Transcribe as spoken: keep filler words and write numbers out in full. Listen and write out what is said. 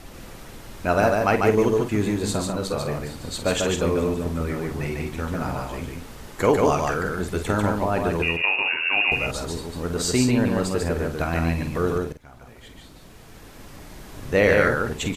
Now that might be a little confusing to some in this audience, especially those unfamiliar with Navy terminology. Goat locker is the term applied to the vessels where the senior enlisted have their dining and berthing accommodations. There, the chief